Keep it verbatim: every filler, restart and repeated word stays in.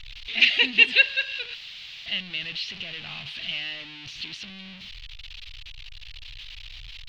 and, and managed to get it off and do some